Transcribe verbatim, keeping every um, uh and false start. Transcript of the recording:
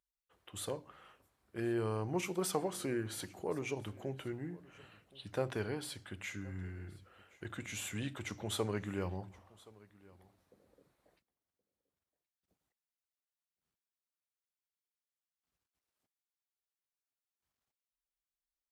tout ça. Et euh, moi, je voudrais savoir, c'est, c'est quoi le genre de contenu qui t'intéresse et que tu, et que tu suis, que tu consommes régulièrement.